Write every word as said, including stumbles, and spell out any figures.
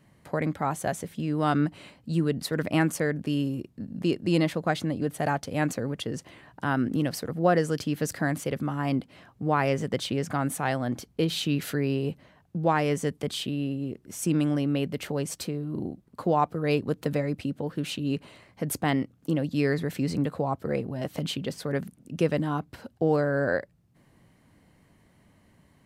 reporting process if you um you would sort of answered the the the initial question that you had set out to answer, which is um you know sort of what is Latifah's current state of mind? Why is it that she has gone silent? Is she free? Why is it that she seemingly made the choice to cooperate with the very people who she had spent, you know, years refusing to cooperate with? Had she just sort of given up? Or